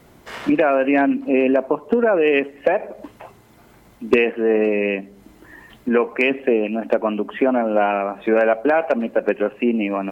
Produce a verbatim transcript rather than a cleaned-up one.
Mira, Adrián, eh, la postura de C E P desde lo que es eh, nuestra conducción en la ciudad de La Plata, Mirta Petrosini y bueno,